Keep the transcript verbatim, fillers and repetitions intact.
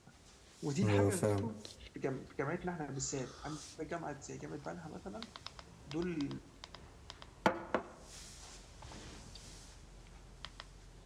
ودي ايوه الحاجه فاهم. برضه في جام- في جامعتنا احنا بالذات، عندك جامعه زي جامعه بنها مثلا، دول